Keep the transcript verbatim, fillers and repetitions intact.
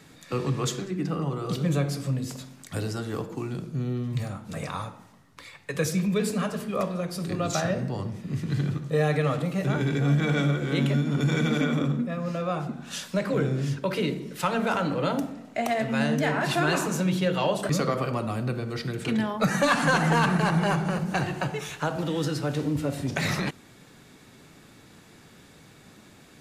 Und was spielt die Gitarre? Oder? Ich bin Saxophonist. Ja, das ist natürlich auch cool. Ja, mhm. ja naja. Der Steven Wilson hatte früher auch ein Saxophon dabei. Ja, genau. Den kennt man. Den kennt Ja, wunderbar. Na cool. Okay, fangen wir an, oder? Ähm, Weil ja, ich meistens nämlich hier raus. Ich sage einfach immer nein, dann werden wir schnell fertig. Genau. Hartmut Rose ist heute unverfügbar.